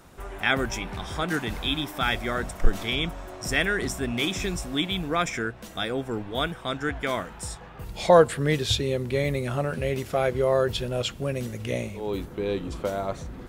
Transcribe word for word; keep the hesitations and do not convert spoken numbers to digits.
Averaging one hundred eighty-five yards per game, Zenner is the nation's leading rusher by over one hundred yards. Hard for me to see him gaining one hundred eighty-five yards and us winning the game. Oh, he's big, he's fast.